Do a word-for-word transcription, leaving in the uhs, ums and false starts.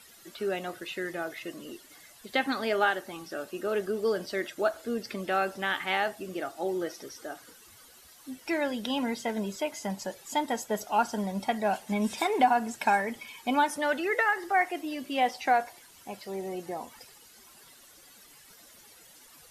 the two I know for sure dogs shouldn't eat. There's definitely a lot of things, though. If you go to Google and search what foods can dogs not have, you can get a whole list of stuff. Girly Gamer seventy-six sent, sent us this awesome Nintendo Nintendogs card and wants to know, do your dogs bark at the U P S truck? Actually, they don't.